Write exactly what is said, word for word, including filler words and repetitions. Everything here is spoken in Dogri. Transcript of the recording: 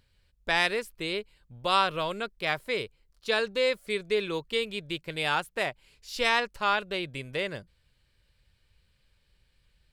पेरिस दे बा-रौनक कैफे चलदे-फिरदे लोकें गी दिक्खने आस्तै शैल थाह्‌र देई दिंदे न।